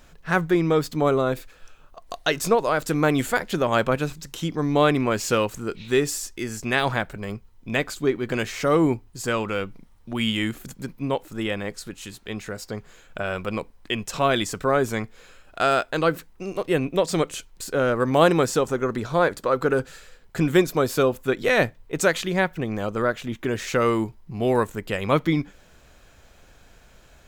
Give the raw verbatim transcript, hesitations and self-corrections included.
have been most of my life. It's not that I have to manufacture the hype, I just have to keep reminding myself that this is now happening. Next week we're going to show Zelda Wii U, for the, not for the N X, which is interesting, uh, but not entirely surprising. Uh, and I've not, yeah, not so much uh, reminding myself that I've got to be hyped, but I've got to convince myself that, yeah, it's actually happening now. They're actually going to show more of the game. I've been